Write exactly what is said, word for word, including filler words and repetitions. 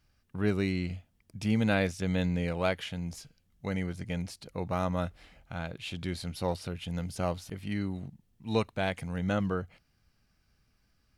really demonized him in the elections when he was against Obama uh, should do some soul searching themselves. If you look back and remember,